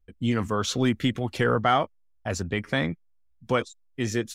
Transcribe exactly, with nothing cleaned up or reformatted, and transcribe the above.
universally people care about as a big thing, but is it